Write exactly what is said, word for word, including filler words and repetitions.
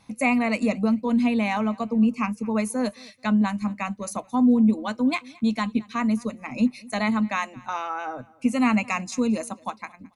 แจ้งรายละเอียดเบื้องต้นให้แล้วแล้วก็ตรงนี้ทางซูเปอร์ไวเซอร์กำลังทำการตรวจสอบข้อมูลอยู่ว่าตรงเนี้ยมีการผิดพลาดในส่วนไหนจะได้ทำการเอ่อพิจารณาในการช่วยเหลือซัปพอร์ตทาง